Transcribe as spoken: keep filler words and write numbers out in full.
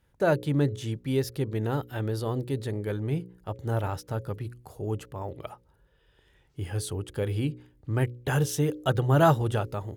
ताकि मैं G P S के बिना अमेज़न के जंगल में अपना रास्ता कभी खोज पाऊँगा। यह सोच कर ही मैं डर से अधमरा हो जाता हूँ।